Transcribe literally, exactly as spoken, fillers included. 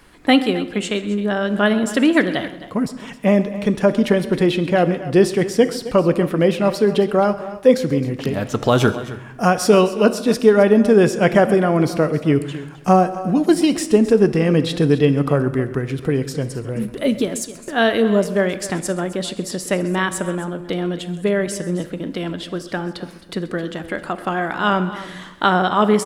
Thank you. Appreciate you uh, inviting us to be here today. Of course. And Kentucky Transportation Cabinet District six Public Information Officer Jake Ryle. Thanks for being here, Jake. Yeah, it's a pleasure. Uh, so let's just get right into this. Uh, Kathleen, I want to start with you. Uh, what was the extent of the damage to the Daniel Carter Beard Bridge? It was pretty extensive, right? Uh, yes, uh, it was very extensive. I guess you could just say a massive amount of damage. Very significant damage was done to, to the bridge after it caught fire. Um, uh, obviously,